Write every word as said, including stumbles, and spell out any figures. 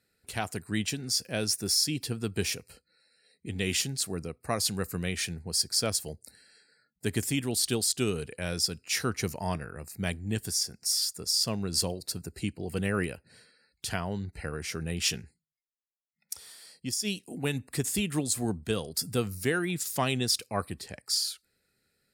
Catholic regions as the seat of the bishop. In nations where the Protestant Reformation was successful, the cathedral still stood as a church of honor, of magnificence, the sum result of the people of an area, town, parish, or nation. You see, when cathedrals were built, the very finest architects